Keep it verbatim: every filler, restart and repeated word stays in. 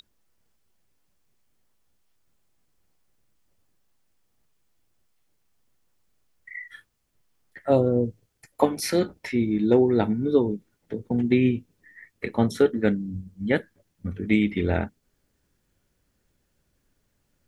Ờ, concert thì lâu lắm rồi tôi không đi. Cái concert gần nhất mà tôi đi thì là